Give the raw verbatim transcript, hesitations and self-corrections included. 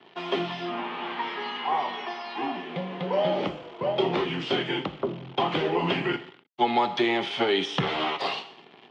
The way you shake it, I can't believe it. On my damn face.